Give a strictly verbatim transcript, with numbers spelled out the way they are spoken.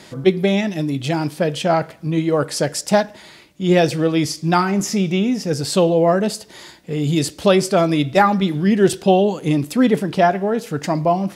big band and the John Fedchock New York Sextet. He has released nine C Ds as a solo artist. He is placed on the Downbeat Readers Poll in three different categories for trombone,